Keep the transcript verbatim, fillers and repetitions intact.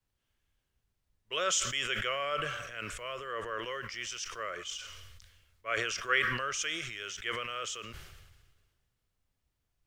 Blessed be the God and Father of our Lord Jesus Christ. By his great mercy, he has given us a